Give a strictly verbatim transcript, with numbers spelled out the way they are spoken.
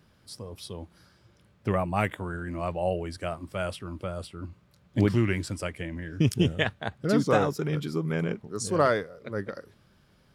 stuff. So throughout my career, you know, I've always gotten faster and faster, including Would, since I came here. Yeah, yeah. two thousand inches a minute. That's yeah. what I like. I,